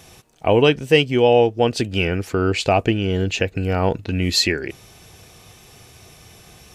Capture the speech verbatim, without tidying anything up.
I would like to thank you all once again for stopping in and checking out the new series.